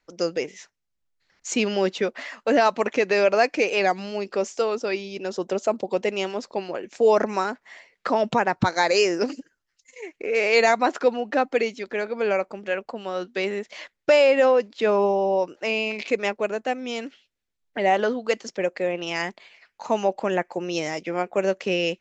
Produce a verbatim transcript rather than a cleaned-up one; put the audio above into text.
dos veces. Sí, mucho. O sea, porque de verdad que era muy costoso y nosotros tampoco teníamos como el forma como para pagar eso. Era más como un capricho, creo que me lo compraron como dos veces. Pero yo, eh, que me acuerdo también, era de los juguetes, pero que venían como con la comida. Yo me acuerdo que